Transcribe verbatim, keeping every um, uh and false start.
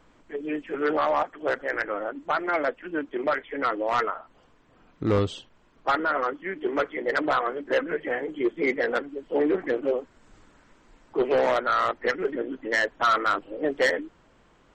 Van a la chucha de Marchena Loala. Los Van a la chucha de Marchena Loala, the preparation you see, and the solution to Kuzona, preparation to the Sana, and then